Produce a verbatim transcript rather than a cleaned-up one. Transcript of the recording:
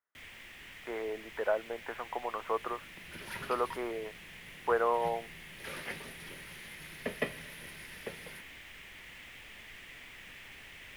que literalmente son como nosotros, solo que fueron